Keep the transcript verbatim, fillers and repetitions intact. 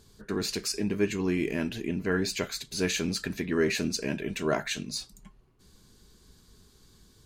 characteristics individually and in various juxtapositions, configurations, and interactions.